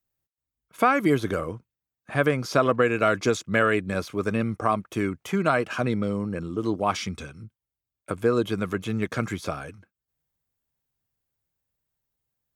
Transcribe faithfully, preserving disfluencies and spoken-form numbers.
Five years ago, having celebrated our just-marriedness with an impromptu two-night honeymoon in Little Washington, a village in the Virginia countryside,